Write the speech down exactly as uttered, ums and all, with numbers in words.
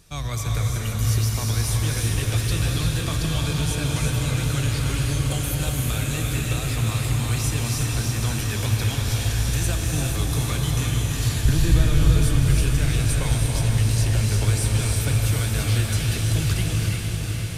Cet après-midi, ce sera Bressuire et Parthenay dans le département des Deux-Sèvres. L'avenir des collèges Ollioules enflamme les débats. Jean-Marie Morisset, ancien président du département, désapprouve Coralie Démon. Le débat d'orientation budgétaire hier soir en conseil municipal de Bressuire, la facture énergétique complique